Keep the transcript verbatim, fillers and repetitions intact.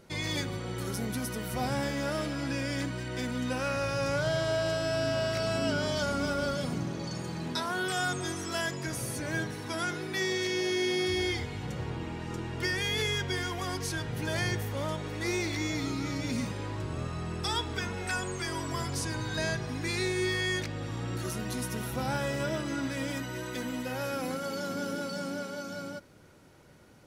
Cause I'm just a violin in love. Our love is like a symphony. Baby, won't you play for me? Open up and won't you let me in? Cause I'm just a violin in love.